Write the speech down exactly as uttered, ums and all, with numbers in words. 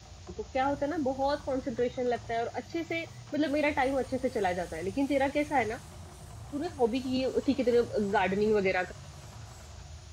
तो क्या होता है ना, बहुत कंसंट्रेशन लगता है और अच्छे से मतलब मेरा टाइम अच्छे से चला जाता है। लेकिन तेरा कैसा है ना, तूने हॉबी की उसी की तरह गार्डनिंग वगैरह